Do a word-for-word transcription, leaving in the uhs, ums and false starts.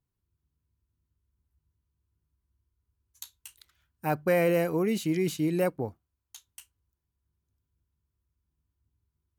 Àpẹẹrẹ oríṣiríṣi lẹ̀pọ̀